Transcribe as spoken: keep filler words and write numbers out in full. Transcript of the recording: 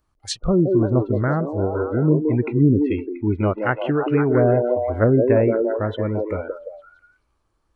I suppose there was not a man or a woman in the community who was not accurately aware of the very day of Crasweller's birth.